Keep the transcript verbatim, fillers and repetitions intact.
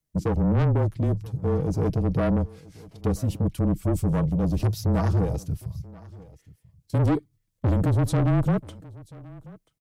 die auch in Nürnberg lebt, äh, als ältere Dame, dass ich mit Toni Pfohl verwandt bin. Also ich habe es nachher erst erfahren. Sind Sie linker Sozialdemokrat?